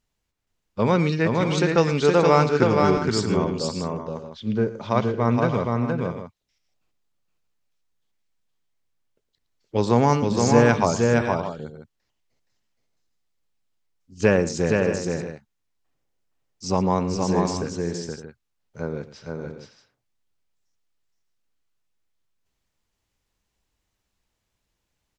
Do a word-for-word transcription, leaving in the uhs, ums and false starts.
Ama millet Ama yüksek millet alınca yüksek da Van alınca da Van kırılıyor kırılıyor bir sınavda. sınavda. Şimdi harf Şimdi bende harf mi? bende mi? O zaman O Z zaman Z harfi. harfi. Z, Z, Z, Z. Z. Zaman, zaman Z'si. Z'si. Evet, evet.